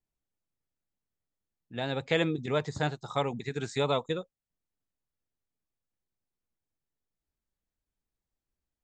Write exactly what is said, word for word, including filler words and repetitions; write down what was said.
لا انا بتكلم دلوقتي في سنه التخرج، بتدرس رياضه او كده؟